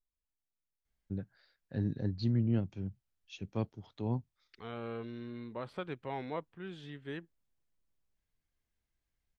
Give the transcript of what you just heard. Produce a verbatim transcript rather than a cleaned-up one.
Elle, elle, elle diminue un peu. Je sais pas pour toi. Euh, bah, ça dépend. Moi, plus j'y vais,